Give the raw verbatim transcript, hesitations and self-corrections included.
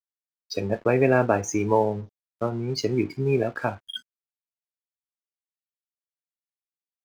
ฉันนัดไว้เวลาบ่ายสี่โมง ตอนนี้ฉันอยู่ที่นี่แล้วค่ะ